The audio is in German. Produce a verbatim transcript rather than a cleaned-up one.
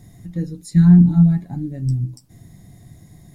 der sozialen Arbeit Anwendung.